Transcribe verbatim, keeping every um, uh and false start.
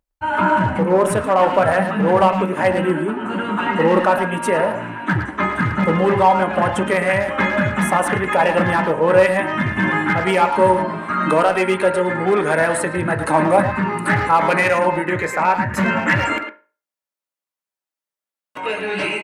तो रोड से थोड़ा ऊपर है, रोड आपको दिखाई दे रही होगी, तो रोड काफ़ी नीचे है। तो मूल गांव में पहुंच चुके हैं, सांस्कृतिक कार्यक्रम यहाँ पे हो रहे हैं। अभी आपको गौरा देवी का जो मूल घर है उसे भी मैं दिखाऊंगा, आप बने रहो वीडियो के साथ।